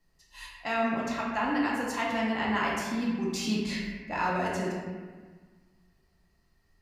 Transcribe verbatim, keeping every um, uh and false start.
ähm, und habe dann eine ganze Zeit lang in einer I T-Boutique gearbeitet.